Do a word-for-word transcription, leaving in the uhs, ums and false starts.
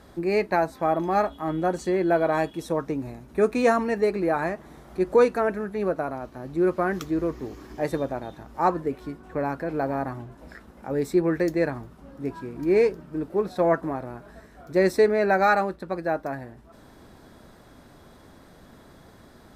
ये ट्रांसफार्मर अंदर से लग रहा है कि शॉर्टिंग है, क्योंकि ये हमने देख लिया है कि कोई कंटिन्यूटी नहीं बता रहा था, जीरो पॉइंट जीरो टू ऐसे बता रहा था। अब देखिए छोड़ा कर लगा रहा हूँ, अब ऐसी वोल्टेज दे रहा हूँ, देखिए ये बिल्कुल शॉर्ट मार रहा है। जैसे मैं लगा रहा हूँ चपक जाता है।